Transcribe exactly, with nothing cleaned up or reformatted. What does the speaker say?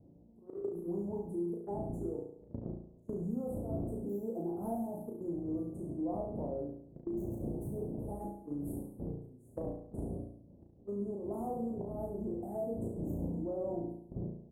we will do the actual. So you have got to be, and I have to be willing to do our part, which is to take captive these thoughts. When you allow your mind, your attitudes to dwell